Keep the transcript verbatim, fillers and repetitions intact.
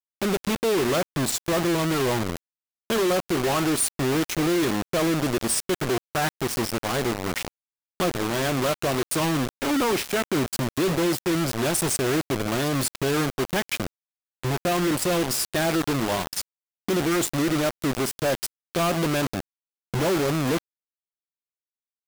and the people were left to struggle on their own. They were left to wander spiritually and fell into the despicable practices of idol worship. Like a lamb left on its own, there were no shepherds who did those things necessary for the lamb's care and protection, and they found themselves scattered and lost. In the verse leading up to this text, God lamented, "No one looked